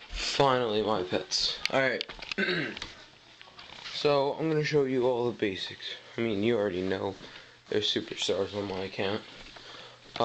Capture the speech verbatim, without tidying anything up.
Finally, my pets. Alright. So, I'm gonna show you all the basics. I mean, you already know there's superstars on my account.